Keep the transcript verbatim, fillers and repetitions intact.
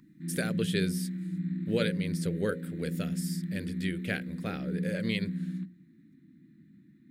establishes what it means to work with us and to do Cat and Cloud. I mean,